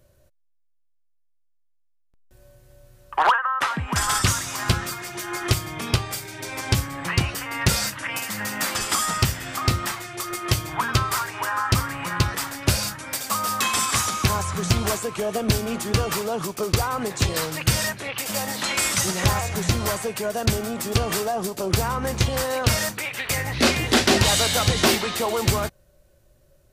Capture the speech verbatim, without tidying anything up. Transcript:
Was the girl that made me do the hula hoop around the gym. In high school she was the girl that made me do the hula hoop around the gym. I never thought that she would go and work